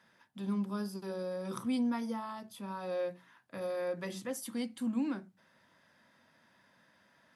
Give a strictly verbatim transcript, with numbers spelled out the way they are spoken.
de nombreuses euh, ruines mayas. Tu as, euh, euh, bah, je sais pas si tu connais Tulum.